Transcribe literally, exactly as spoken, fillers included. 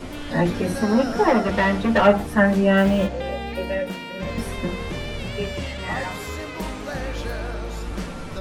Yani kesinlikle öyle. Bence de artık sen de yani